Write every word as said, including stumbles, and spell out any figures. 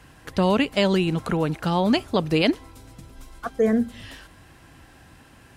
Lektori Elīnu Kroņkalni. Labdien! Labdien!